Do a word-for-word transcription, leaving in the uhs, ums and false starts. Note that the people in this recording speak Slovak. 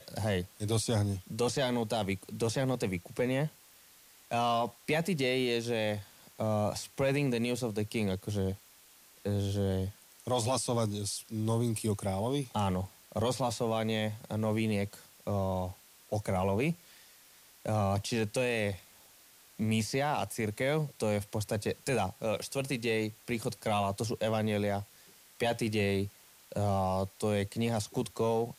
hej. Nedosiahne. Dosiahnuté vykúpenie. Uh, piatý dej je, že uh, spreading the news of the king, akože že... Rozhlasovať novinky o kráľovi? Áno. Rozhlasovanie noviniek uh, o kráľovi. Uh, čiže to je misia a cirkev, to je v podstate, teda uh, štvrtý dej, príchod kráľa, to sú evanjelia. Piatý dej, uh, to je kniha skutkov